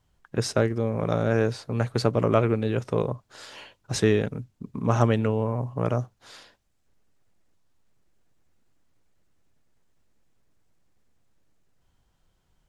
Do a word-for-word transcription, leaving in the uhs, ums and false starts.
Exacto, ahora es una excusa para hablar con ellos todo así más a menudo, ¿verdad?